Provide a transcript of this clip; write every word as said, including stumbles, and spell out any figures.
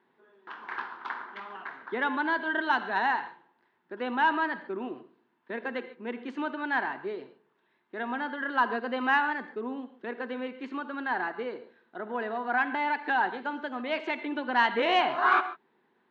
तेरा मना तो डर लग है, कदे मैं मेहनत करूं फिर कदे मेरी किस्मत में ना रह दे। तेरा मना तो डर लग है, कदे मैं मेहनत करूं फिर कदे मेरी किस्मत में ना रह दे। और बोले बाबा रंडा रखा कि कम से कम एक सेटिंग तो करा दे।